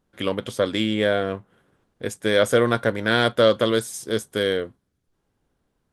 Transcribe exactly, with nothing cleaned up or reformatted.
kilómetros al día, este, hacer una caminata, o tal vez, este,